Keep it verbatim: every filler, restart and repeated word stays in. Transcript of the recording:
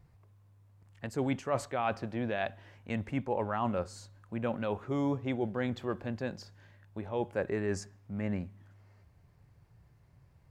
And so we trust God to do that in people around us. We don't know who He will bring to repentance. We hope that it is many.